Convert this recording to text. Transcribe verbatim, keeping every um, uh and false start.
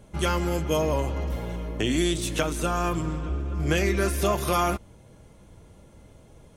گمو با هیچ کسم میل سخن